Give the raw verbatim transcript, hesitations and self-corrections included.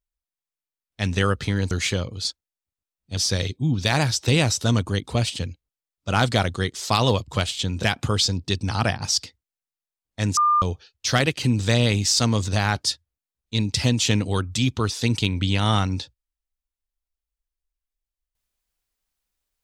and their appearance or shows and say, ooh, that asked, they asked them a great question, but I've got a great follow-up question that person did not ask. And so try to convey some of that intention or deeper thinking beyond